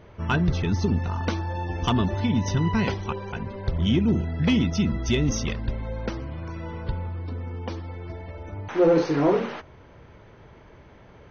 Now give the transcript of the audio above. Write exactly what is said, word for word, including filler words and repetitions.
安全送达，他们配枪带款，一路历尽艰险。我想